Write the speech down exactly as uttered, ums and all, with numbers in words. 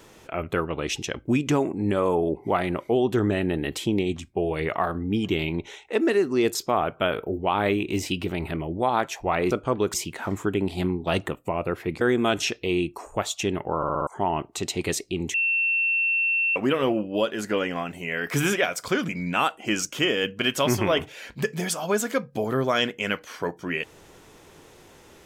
of their relationship. We don't know why an older man and a teenage boy are meeting, admittedly at Spot, but why is he giving him a watch? Why is the public, is he comforting him like a father figure? Very much a question or a prompt to take us into. We don't know what is going on here, because this guy, it's clearly not his kid, but it's also mm-hmm. like, th- there's always like a borderline inappropriate.